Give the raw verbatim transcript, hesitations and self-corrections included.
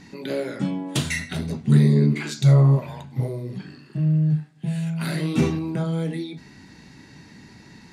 and the wind's dark moon. I ain't naughty.